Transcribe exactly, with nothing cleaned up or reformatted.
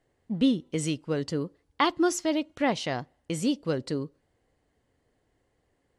B is equal to atmospheric pressure is equal to